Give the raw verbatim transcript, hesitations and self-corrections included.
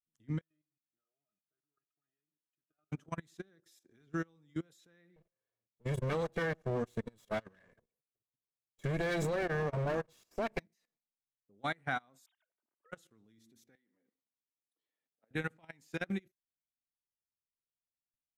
You may know on February twenty-eighth, two thousand twenty-six, Israel and the U S A used military force against Iran. Two days later, on March second, the White House press released a statement identifying seventy